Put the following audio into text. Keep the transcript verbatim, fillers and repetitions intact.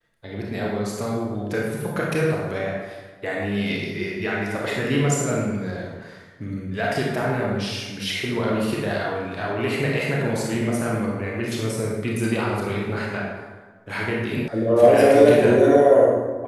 عجبتني قوي يا اسطى، وابتديت افكر كده. طب يعني يعني طب احنا ليه مثلا آه، م- الاكل بتاعنا مش مش حلو قوي كده، او ال- او ليه احنا احنا كمصريين مثلا ما بنعملش مثلا البيتزا دي على طريقتنا احنا، الحاجات دي انت انا في عايز الاكل اقول لك ان كده. انا